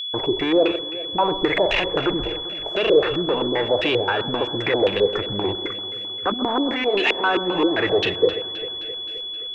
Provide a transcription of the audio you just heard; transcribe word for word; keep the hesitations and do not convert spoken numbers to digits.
الكثير بعض الشركات حتى بتصرح جزء من موظفيها عشان بس تتجنب من التكبير. طبعا هذه الحالة واردة جدا.